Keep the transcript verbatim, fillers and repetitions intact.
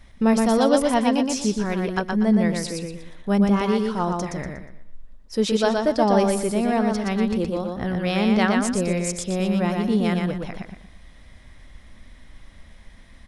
Marcella was having a tea party up in the nursery when Daddy called to her. So she left the dolly sitting around the tiny table and ran downstairs carrying Raggedy Ann with her.